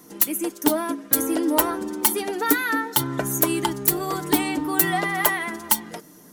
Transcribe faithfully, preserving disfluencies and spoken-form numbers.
Décide-toi, dessine-moi des images, suis de toutes les couleurs.